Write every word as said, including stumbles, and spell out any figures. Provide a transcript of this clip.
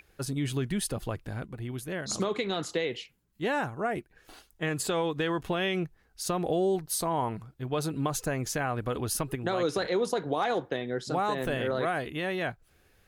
Doesn't usually do stuff like that, but he was there. Smoking was, on stage. Yeah, right. And so they were playing some old song. It wasn't Mustang Sally, but it was something no, like... No, it was like, it was like Wild Thing or something. Wild Thing, like, right. Yeah, yeah.